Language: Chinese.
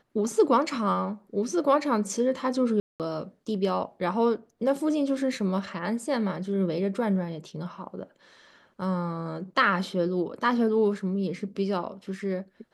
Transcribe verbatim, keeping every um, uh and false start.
五四广场，五四广场其实它就是有个地标，然后那附近就是什么海岸线嘛，就是围着转转也挺好的。嗯，大学路，大学路什么也是比较就是